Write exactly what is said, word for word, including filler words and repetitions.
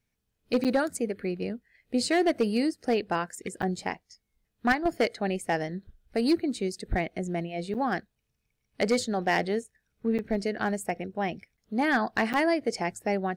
If you don't see the preview, be sure that the Use Plate box is unchecked. Mine will fit twenty-seven, but you can choose to print as many as you want. Additional badges will be printed on a second blank. Now, I highlight the text that I want